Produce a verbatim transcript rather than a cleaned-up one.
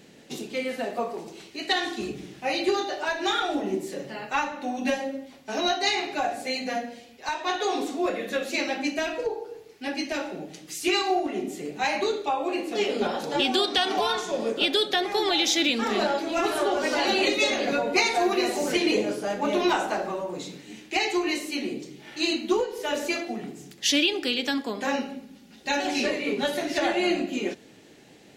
Я не знаю, какого. И танки. А идет одна улица, так. Оттуда, Голодаевка отсюда, а потом сходятся все на пятаку, на пятаку. Все улицы, а идут по улицам. Идут танком, идут танком или ширинкой? Пять улиц в селе. Вот у нас так было выше. Пять улиц в селе. И идут со всех улиц. Ширинкой или танком? Тан, танки. На центральной.